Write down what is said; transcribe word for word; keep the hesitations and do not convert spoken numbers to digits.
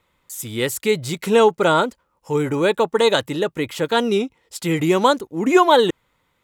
C. S. K. जिखले उपरांत हळडुवे कपडे घातिल्ल्या प्रेक्षकांनी स्टेडियमांत उडयो मारल्यो.